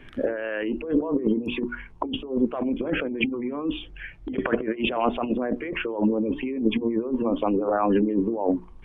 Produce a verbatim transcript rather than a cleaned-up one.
Uh, e depois logo, no início, começou a lutar muito bem, foi em dois mil e onze, e a partir daí já lançámos um E P, que foi logo no ano a seguir, em dois mil e doze, lançámos agora há uns meses o álbum.